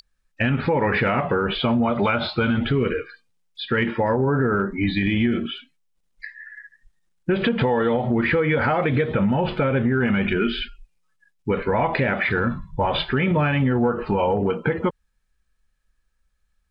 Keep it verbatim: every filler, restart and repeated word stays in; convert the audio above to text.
and Photoshop are somewhat less than intuitive, straightforward, or easy to use. This tutorial will show you how to get the most out of your images with raw capture while streamlining your workflow with Pictoline.